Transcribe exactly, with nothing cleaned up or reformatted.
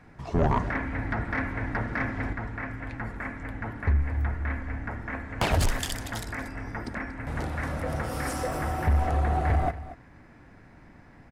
Corner.